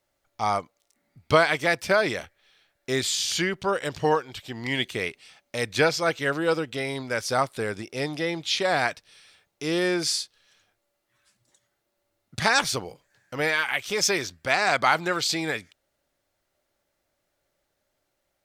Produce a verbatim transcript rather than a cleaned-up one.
Um, but I got to tell you, it's super important to communicate. And just like every other game that's out there, the in-game chat is passable. I mean, I, I can't say it's bad, but I've never seen a